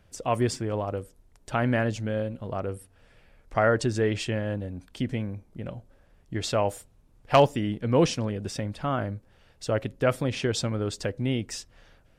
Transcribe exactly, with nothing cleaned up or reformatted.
It's obviously a lot of time management, a lot of prioritization, and keeping, you know, yourself healthy emotionally at the same time. So I could definitely share some of those techniques.